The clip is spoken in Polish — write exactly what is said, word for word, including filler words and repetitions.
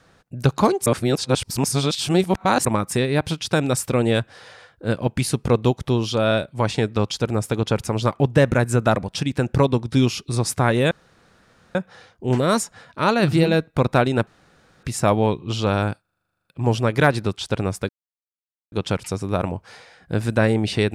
до końca, więc możesz mieć informacje. Ja przeczytałem na stronie opisu produktu, że właśnie do czternastego czerwca można odebrać za darmo, czyli ten produkt już zostaje u nas, ale mhm. wiele portali napisało, że można grać do czternastego czerwca za darmo. Wydaje mi się